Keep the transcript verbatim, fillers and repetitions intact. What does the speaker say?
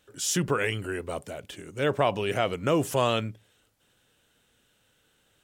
super angry about that too. They're probably having no fun.